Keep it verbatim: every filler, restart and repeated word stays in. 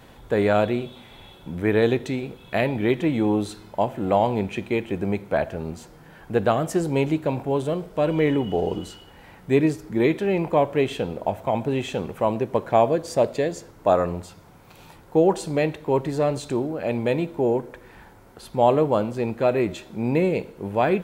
Taiyari, virality and greater use of long intricate rhythmic patterns. The dance is mainly composed on Parmelu bowls. There is greater incorporation of composition from the Pakhavaj such as Parans. Courts meant courtesans too, and many court smaller ones encourage, nay, wide